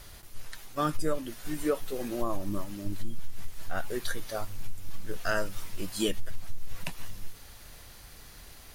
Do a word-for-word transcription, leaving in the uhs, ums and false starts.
Vainqueur de plusieurs tournois en Normandie, à Étretat, Le Havre et Dieppe.